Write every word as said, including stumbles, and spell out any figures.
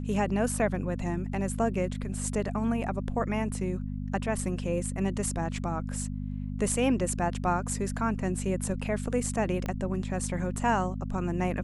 He had no servant with him, and his luggage consisted only of a portmanteau, a dressing case, and a dispatch box. The same dispatch box whose contents he had so carefully studied at the Winchester Hotel upon the night of